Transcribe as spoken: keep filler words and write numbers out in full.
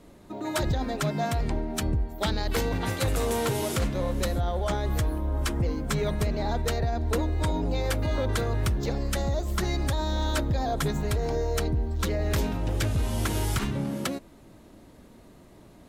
Do what you make oda. Wanna do akelo loto bera wanyo. Baby open ya bera pupu nge puto. Jone sina kabese. Yeah.